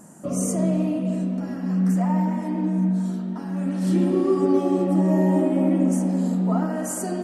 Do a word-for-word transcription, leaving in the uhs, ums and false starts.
Say back then our universe wasn't